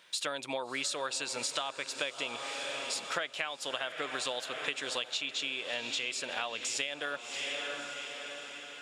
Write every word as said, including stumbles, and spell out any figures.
Stearns more resources and stop expecting Craig Counsell to have good results with pitchers like Chichi and Jason Alexander.